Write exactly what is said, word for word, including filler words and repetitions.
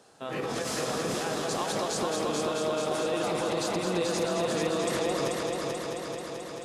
Das aftasten van de verdediging van dit team.